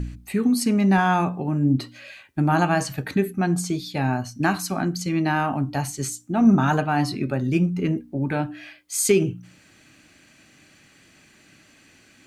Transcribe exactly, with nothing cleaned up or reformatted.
Führungsseminar und normalerweise verknüpft man sich ja nach so einem Seminar und das ist normalerweise über LinkedIn oder Xing.